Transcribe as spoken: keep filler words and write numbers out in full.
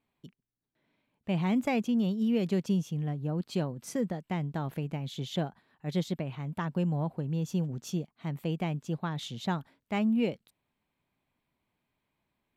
北韩在今年一月就进行了有九次的弹道飞弹试射，而这是北韩大规模毁灭性武器和飞弹计划史上单月